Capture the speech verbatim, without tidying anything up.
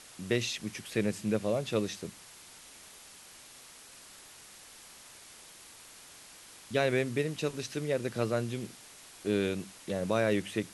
beş buçuk senesinde falan çalıştım. Yani benim benim çalıştığım yerde kazancım e, yani bayağı yüksek